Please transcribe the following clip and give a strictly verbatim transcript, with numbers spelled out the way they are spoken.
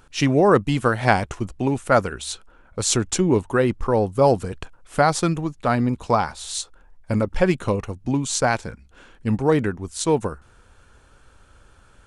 She wore a beaver hat with blue feathers, a surtout of gray pearl velvet fastened with diamond clasps, and a petticoat of blue satin, embroidered with silver.